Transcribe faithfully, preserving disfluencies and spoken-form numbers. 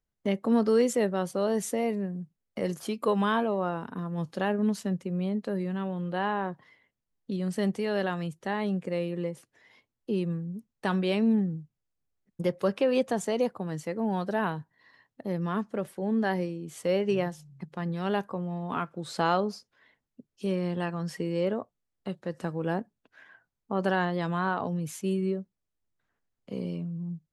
Es como tú dices, pasó de ser el chico malo a, a mostrar unos sentimientos y una bondad y un sentido de la amistad increíbles. Y mm, también después que vi estas series comencé con otras eh, más profundas y serias españolas como Acusados, que la considero espectacular. Otra llamada Homicidio.